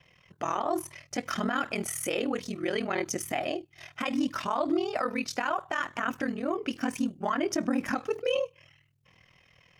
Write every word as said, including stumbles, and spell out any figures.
balls to come out and say what he really wanted to say? Had he called me or reached out that afternoon because he wanted to break up with me?